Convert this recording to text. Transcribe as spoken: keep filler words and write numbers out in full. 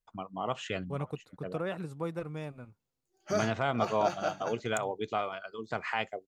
ما ما اعرفش يعني، وانا ما كنت مش كنت متابع. رايح لسبايدر مان انا. ما انا فاهمك اه، ما انا قلت لا هو بيطلع، انا قلت الحاجه